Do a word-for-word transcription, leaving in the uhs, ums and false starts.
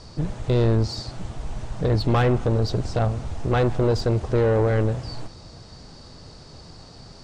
is is mindfulness itself, mindfulness and clear awareness.